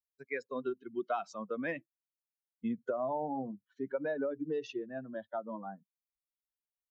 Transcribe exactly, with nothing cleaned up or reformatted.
questão da tributação também. Então, fica melhor de mexer, né, no mercado online.